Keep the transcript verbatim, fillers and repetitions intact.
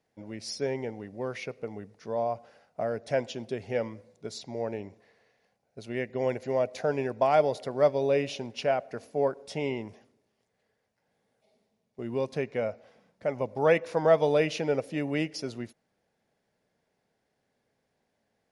And we sing and we worship and we draw our attention to Him this morning. As we get going, if you want to turn in your Bibles to Revelation chapter fourteen, we will take a kind of a break from Revelation in a few weeks as we